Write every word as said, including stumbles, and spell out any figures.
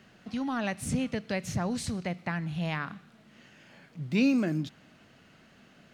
Jumalat seetõttu, et sa usud, et ta on hea. Demons